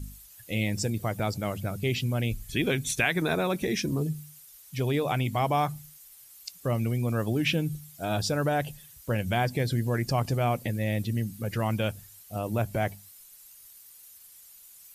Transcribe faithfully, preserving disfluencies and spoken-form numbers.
and seventy-five thousand dollars in allocation money. See, they're stacking that allocation money. Jalil Anibaba from New England Revolution, uh, center back. Brandon Vasquez, who we've already talked about. And then Jimmy Madronda, uh, left back.